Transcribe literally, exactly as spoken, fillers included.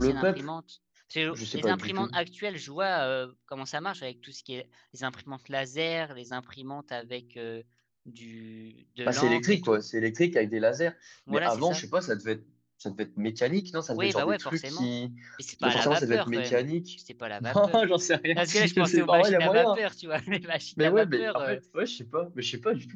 l'ancienne imprimante. Je sais les imprimantes actuelles, je vois euh, comment ça marche avec tout ce qui est les imprimantes laser, les imprimantes avec euh, du de bah, c'est électrique quoi, c'est électrique avec des lasers. Mais voilà, avant, je sais pas, ça devait être ça devait être mécanique, non? Ça devait oui, être bah ouais, des trucs qui mais c'est pas mais la vapeur, ça devait être mécanique. C'est pas la vapeur. Non, j'en sais rien. Parce que là, je pensais aux machines à vapeur, tu vois, les machines à vapeur. Mais ouais, je sais pas, mais je sais pas du tout.